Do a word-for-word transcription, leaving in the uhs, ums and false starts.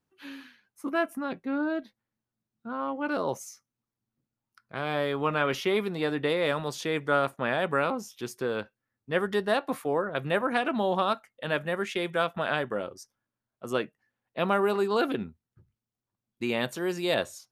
So that's not good. Uh, what else? I when I was shaving the other day, I almost shaved off my eyebrows. Just to never did that before. I've never had a mohawk, and I've never shaved off my eyebrows. I was like, am I really living? The answer is yes.